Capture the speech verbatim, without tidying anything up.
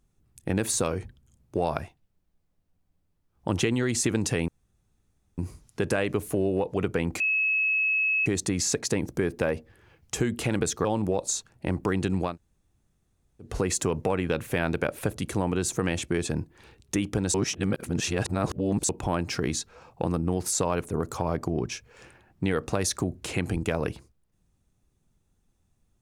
And if so, why? On January seventeenth, the day before what would have been Kirsty's sixteenth birthday, two cannabis growers, John Watts and Brendan Won, the police to a body they'd found about fifty kilometres from Ashburton, deep in a bush of warm pine trees on the north side of the Rakaia Gorge, near a place called Camping Gully.